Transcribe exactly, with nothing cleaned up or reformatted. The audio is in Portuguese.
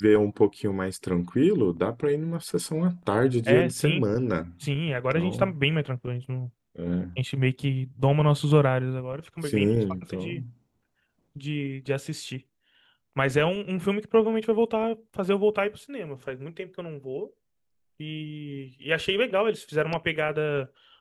ver um pouquinho mais tranquilo, dá pra ir numa sessão à tarde, dia É, de sim. semana. Sim, agora a gente tá Então, bem mais tranquilo. A gente, não, é, a gente meio que doma nossos horários agora. Fica bem mais sim, fácil de, então, de, de assistir. Mas é um, um filme que provavelmente vai voltar, fazer eu voltar a ir pro cinema. Faz muito tempo que eu não vou. E, e achei legal. Eles fizeram uma pegada